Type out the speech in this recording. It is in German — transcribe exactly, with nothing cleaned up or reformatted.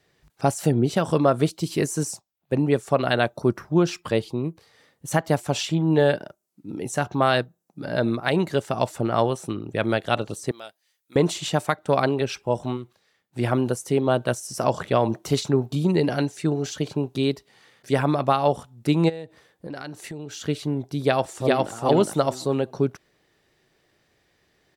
Was für mich auch immer wichtig ist, ist, wenn wir von einer Kultur sprechen, es hat ja verschiedene, ich sag mal, ähm, Eingriffe auch von außen. Wir haben ja gerade das Thema menschlicher Faktor angesprochen. Wir haben das Thema, dass es auch ja um Technologien in Anführungsstrichen geht. Wir haben aber auch Dinge in Anführungsstrichen, die ja auch von, ja auch von außen auf so eine Kultur